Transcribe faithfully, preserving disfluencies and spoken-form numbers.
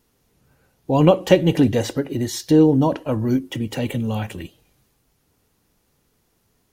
While not technically desperate, it is still not a route to be taken lightly.